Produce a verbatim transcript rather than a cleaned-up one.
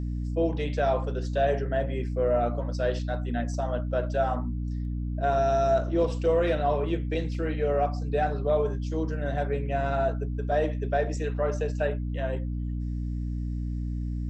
full detail for the stage or maybe for a conversation at the Innate Summit. But um, uh, your story, and oh, you've been through your ups and downs as well with the children and having uh, the, the baby, the babysitter process take, you know,